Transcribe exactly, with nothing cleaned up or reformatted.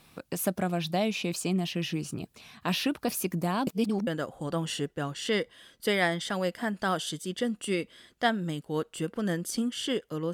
сопровождающая всей нашей жизни. Ошибка всегда... 的活动时表示，虽然尚未看到实际证据，但美国绝不能轻视俄罗